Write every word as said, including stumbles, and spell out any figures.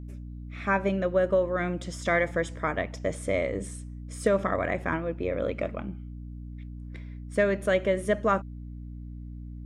having the wiggle room to start a first product, this is so far what I found would be a really good one. So it's like a Ziploc